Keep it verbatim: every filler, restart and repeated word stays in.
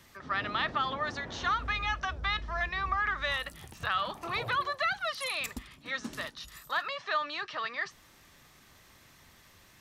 A friend and my followers are chomping at the bit for a new murder vid, so we built a death machine. Here's the sitch. Let me film you killing your...